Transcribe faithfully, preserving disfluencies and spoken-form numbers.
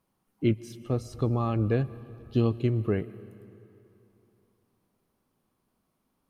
Its first commander, Joachim Bray.